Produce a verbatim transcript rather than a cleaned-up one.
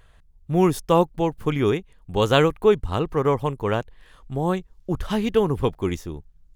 মোৰ ষ্টক পৰ্টফলিঅ'ই বজাৰতকৈ ভাল প্ৰদৰ্শন কৰাত মই উৎসাহিত অনুভৱ কৰিছোঁ।